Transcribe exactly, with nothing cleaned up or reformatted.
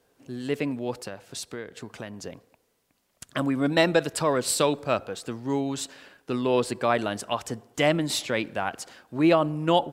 living water for spiritual cleansing. And we remember the Torah's sole purpose, the rules, the laws, the guidelines, are to demonstrate that we are not